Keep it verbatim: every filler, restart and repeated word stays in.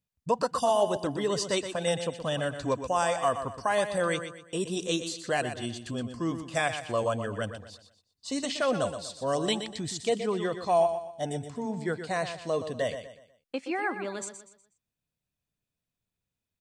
Book a call with the Real Estate Financial Planner to apply our proprietary eighty-eight strategies to improve cash flow on your rentals. See the show notes for a link to schedule your call and improve your cash flow today. If you're a real estate